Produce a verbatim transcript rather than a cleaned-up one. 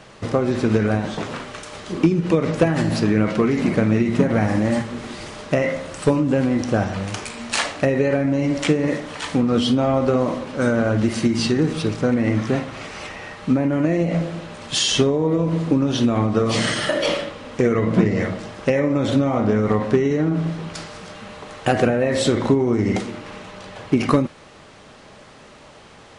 A proposito della importanza di una politica mediterranea, è fondamentale, è veramente uno snodo eh, difficile, certamente, ma non è solo uno snodo europeo, è uno snodo europeo attraverso cui il